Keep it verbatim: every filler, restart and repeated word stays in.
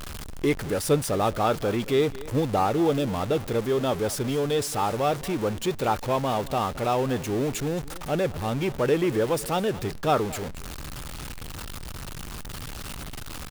એક વ્યસન સલાહકાર તરીકે, હું દારૂ અને માદક દ્રવ્યોના વ્યસનીઓને સારવારથી વંચિત રાખવામાં આવતા આંકડાઓને જોઉં છું અને ભાંગી પડેલી વ્યવસ્થાને ધિક્કારું છું.